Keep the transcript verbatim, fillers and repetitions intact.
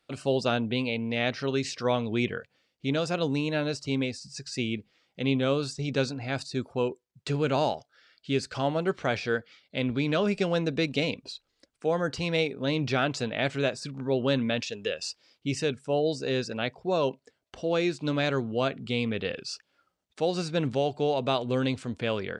falls on being a naturally strong leader. He knows how to lean on his teammates to succeed, and he knows he doesn't have to, quote, do it all. He is calm under pressure, and we know he can win the big games. Former teammate Lane Johnson, after that Super Bowl win, mentioned this. He said Foles is, and I quote, poised no matter what game it is. Foles has been vocal about learning from failure.